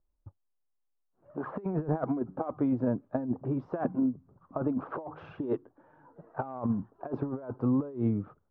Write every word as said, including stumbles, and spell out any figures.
the things that happen with puppies, and, and he sat and, I think, fox shit um, as we were about to leave.